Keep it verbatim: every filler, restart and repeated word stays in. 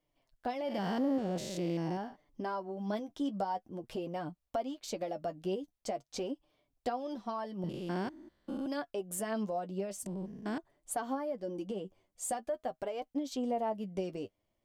ಕಳೆದ ಹಲವು ವರ್ಷಗಳಿಂದ ನಾವು ಮನ್ ಕಿ ಬಾತ್ ಮುಖೇನ ಪರೀಕ್ಷೆಗಳ ಬಗ್ಗೆ ಚರ್ಚೆ, ಟೌನ್ ಹಾಲ್ ಮುಖೇನ, ಪೂರ್ಣ ಎಕ್ಸಾಮ್ ವಾರಿಯರ್ಸ್ ಸಹಾಯದೊಂದಿಗೆ ಸತತ ಪ್ರಯತ್ನಶೀಲರಾಗಿದ್ದೇವೆ.